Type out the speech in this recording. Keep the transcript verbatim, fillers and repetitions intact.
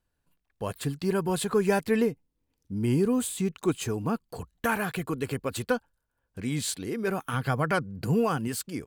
पछिल्तिर बसेको यात्रीले मेरो सिटको छेउमा खुट्टा राखेको देखेपछि त रिसले मेरो आँखाबाट धुवाँ निस्कियो।